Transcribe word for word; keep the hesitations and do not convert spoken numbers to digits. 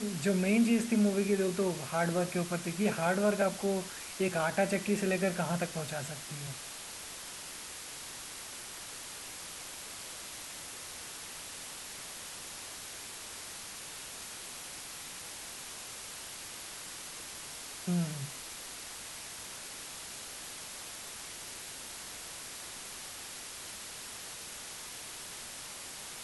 जो मेन चीज़ थी मूवी की, वो तो हार्ड वर्क के ऊपर थी कि हार्ड वर्क आपको एक आटा चक्की से लेकर कहाँ तक पहुँचा सकती है। हम्म।